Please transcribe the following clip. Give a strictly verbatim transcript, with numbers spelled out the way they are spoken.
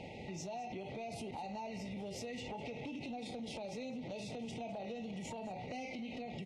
Eu peço a análise de vocês, porque tudo que nós estamos fazendo, nós estamos trabalhando de forma técnica, de